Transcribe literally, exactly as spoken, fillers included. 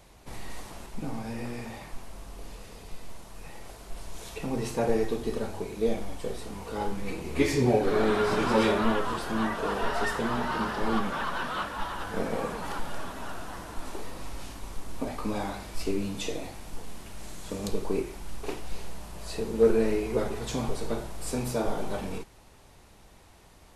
No, eh... cerchiamo di stare tutti tranquilli, eh? Cioè siamo calmi. Chi si muove? Eh, si muoviamo giustamente, sistemati, calmi. Eh... Vabbè, come si evince, sono venuto qui. Se vorrei, guardi, facciamo una cosa, senza darmi